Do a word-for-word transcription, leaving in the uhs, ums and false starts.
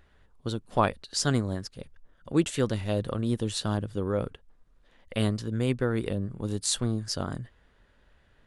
was a quiet, sunny landscape, a wheat field ahead on either side of the road, and the Maybury Inn with its swinging sign.